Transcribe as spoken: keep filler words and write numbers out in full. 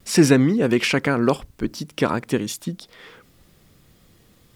ses amis avec chacun leurs petites caractéristiques.